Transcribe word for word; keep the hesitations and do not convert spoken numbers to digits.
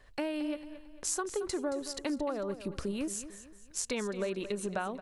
"A something to roast and boil, if you please," stammered Lady Isabel.